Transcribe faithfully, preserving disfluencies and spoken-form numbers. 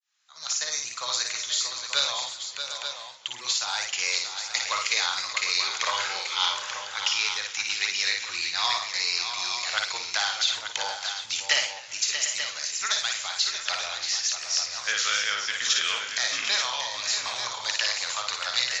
una serie di cose che tu sai, però, però tu lo sai che è qualche anno che io provo a, a chiederti di venire qui, no? E di raccontarci un po' di te, di Celestino Vesti. Non è mai facile parlare di se stessi, no? È, è difficile. Eh, però insomma uno come te che ha fatto veramente